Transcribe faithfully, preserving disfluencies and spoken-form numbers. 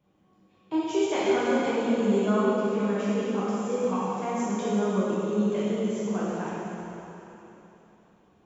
entries that contain anything illegal defamatory or deceitful or offence material will be immediately disqualified